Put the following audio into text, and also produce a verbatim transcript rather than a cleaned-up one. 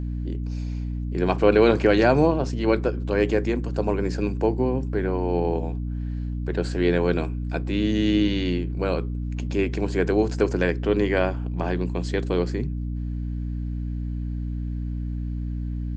Y, y lo más probable, bueno, es que vayamos, así que igual to- todavía queda tiempo, estamos organizando un poco, pero, pero se viene bueno. A ti, bueno, ¿qué, qué- qué música te gusta? ¿Te gusta la electrónica? ¿Vas a algún concierto o algo así?